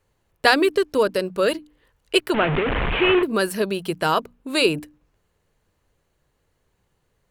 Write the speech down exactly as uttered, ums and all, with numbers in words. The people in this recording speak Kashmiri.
تمہِ تہٕ طوطن پٔر اِکہٕ وٹہٕ ہیٚنٛدۍ مذہبی کِتاب وید۔